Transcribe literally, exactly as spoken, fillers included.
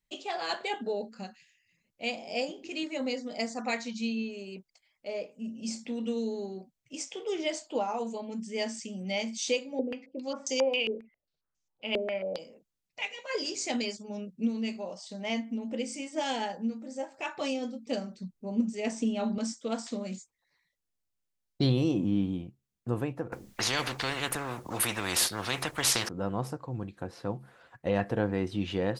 que ela abre a boca. É, é incrível mesmo essa parte de é, e- estudo, estudo gestual, vamos dizer assim, né? Chega um momento que você pega malícia mesmo no negócio, né? Não precisa, não precisa ficar apanhando tanto, vamos dizer assim, em algumas situações. Sim, e noventa Já, eu já tenho ouvido isso. Noventa por cento da nossa comunicação é através de gestos